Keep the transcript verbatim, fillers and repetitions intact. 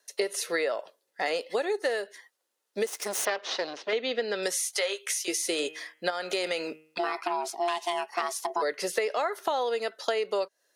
it's real, right? What are the misconceptions, maybe even the mistakes you see non-gaming marketers making across the board? Because they are following a playbook